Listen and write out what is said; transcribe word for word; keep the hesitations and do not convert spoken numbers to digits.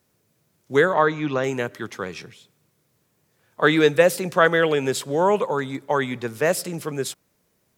Where are you laying up your treasures? Are you investing primarily in this world, or are you, are you divesting from this